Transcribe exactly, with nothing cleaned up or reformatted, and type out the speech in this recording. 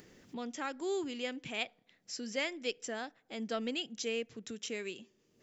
Montague William Pett Suzann Victor and Dominic J Puthucheary